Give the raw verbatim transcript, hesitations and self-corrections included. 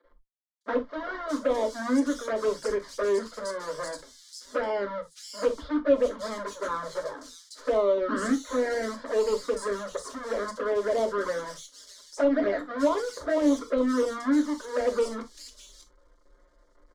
I find that music lovers get exposed to music from the people that hand it down to them. So, mm-hmm. parents, older siblings, the uncle, whatever it is. And then at one point in your music loving